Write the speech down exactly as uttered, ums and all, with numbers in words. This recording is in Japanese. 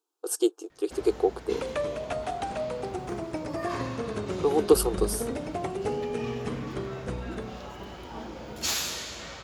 好きって言ってる人結構多くて、ほんとそんとです。